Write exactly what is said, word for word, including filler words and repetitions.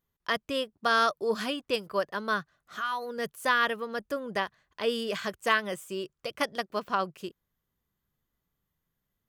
ꯑꯇꯦꯛꯄ ꯎꯍꯩ ꯇꯦꯡꯀꯣꯠ ꯑꯃ ꯍꯥꯎꯅ ꯆꯥꯔꯕ ꯃꯇꯨꯡꯗ ꯑꯩ ꯍꯛꯆꯥꯡ ꯑꯁꯤ ꯇꯦꯛꯈꯠꯂꯛꯄ ꯐꯥꯎꯈꯤ ꯫